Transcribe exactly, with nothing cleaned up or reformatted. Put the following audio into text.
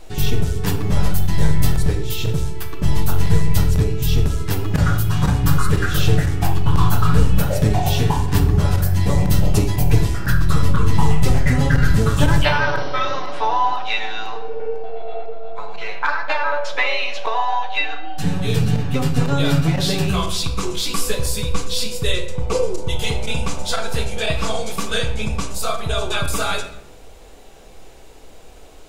Yeah, she calm, she cool, she sexy, she's that. You get me? Trying to take you back home if you let me. Sorry though, outside.